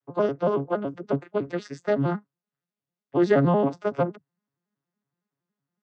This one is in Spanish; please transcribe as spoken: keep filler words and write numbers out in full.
Sobre todo cuando te toque cualquier sistema, pues ya no está tan